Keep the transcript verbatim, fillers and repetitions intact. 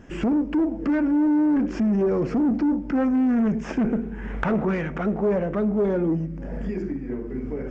Sunt tuppernuți, eu, sunt tuppernuți. Pancuera, pancuera, pancuera lui. Chi è scritto per